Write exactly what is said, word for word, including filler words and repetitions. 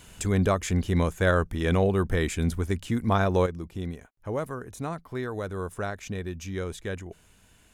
to induction chemotherapy in older patients with acute myeloid leukemia. However, it's not clear whether a fractionated G O schedule